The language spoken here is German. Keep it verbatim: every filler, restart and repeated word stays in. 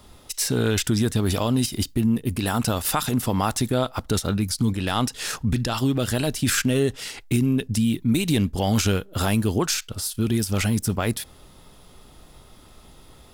Studiert habe ich auch nicht. Ich bin gelernter Fachinformatiker, habe das allerdings nur gelernt und bin darüber relativ schnell in die Medienbranche reingerutscht. Das würde jetzt wahrscheinlich zu weit